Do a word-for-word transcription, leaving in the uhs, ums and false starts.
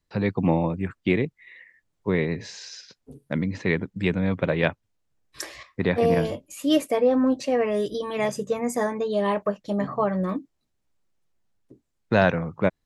sale como Dios quiere, pues también estaría viéndome para allá. Sería genial. Eh, sí, estaría muy chévere. Y mira, si tienes a dónde llegar, pues qué mejor, ¿no? Claro, claro.